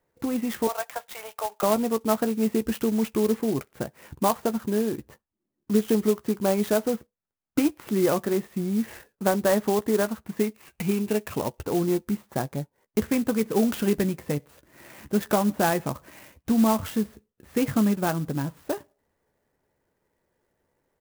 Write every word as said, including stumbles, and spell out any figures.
Du isst vorher kein Chili con Carne, wo du nachher irgendwie sieben Stunden musst durchfurzen. Mach's einfach nicht. Du wirst im Flugzeug manchmal auch so ein bisschen aggressiv, wenn der vor dir einfach den Sitz hinten klappt, ohne etwas zu sagen. Ich finde, da gibt es ungeschriebene Gesetze. Das ist ganz einfach. Du machst es sicher nicht während dem Essen.